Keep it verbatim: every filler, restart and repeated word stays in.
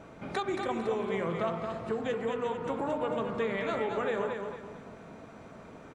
कभी कमजोर नहीं होता, क्योंकि जो लोग टुकड़ों में बनते हैं ना वो बड़े होते